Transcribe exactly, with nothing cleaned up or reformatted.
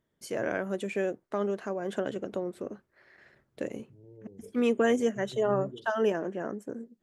写了，然后就是帮助他完成了这个动作。对，亲密关系还是要商量这样子。